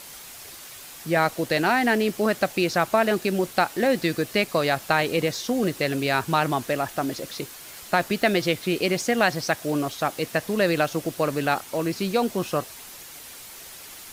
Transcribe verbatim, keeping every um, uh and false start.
Ja kuten aina, niin puhetta piisaa paljonkin, mutta löytyykö tekoja tai edes suunnitelmia maailman pelastamiseksi? Tai pitämiseksi edes sellaisessa kunnossa, että tulevilla sukupolvilla olisi jonkun sortin